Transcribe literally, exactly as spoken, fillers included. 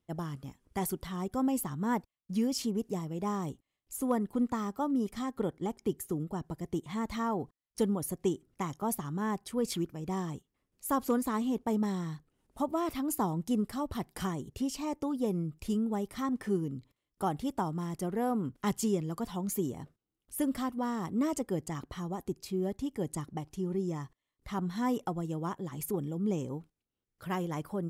ยาบาลเนี่ยแต่สุดท้ายก็ไม่สามารถยื้อชีวิตยายไว้ได้ส่วนคุณตาก็มีค่ากรดแลคติกสูงกว่าปกติห้าเท่าจนหมดสติแต่ก็สามารถช่วยชีวิตไว้ได้สอบสวนสาเหตุไปมาพบว่าทั้งสองกินข้าวผัดไข่ที่แช่ตู้เย็นทิ้งไว้ข้ามคืนก่อนที่ต่อมาจะเริ่มอาเจียนแล้วก็ท้องเสียซึ่งคาดว่าน่าจะเกิดจากภาวะติดเชื้อที่เกิดจากแบคทีเรียทำให้อวัยวะหลายส่วนล้มเหลวใครหลายคน